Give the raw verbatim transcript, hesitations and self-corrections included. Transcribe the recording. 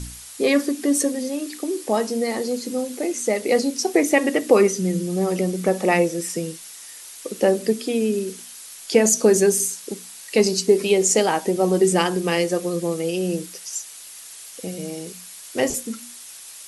E aí eu fico pensando, gente, como pode, né? A gente não percebe. A gente só percebe depois mesmo, né? Olhando pra trás, assim. O tanto que, que as coisas que a gente devia, sei lá, ter valorizado mais em alguns momentos. É, mas